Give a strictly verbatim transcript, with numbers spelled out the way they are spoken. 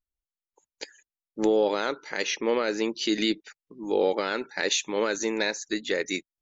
واقعا پشمام از این کلیپ، واقعا پشمام از این نسل جدید.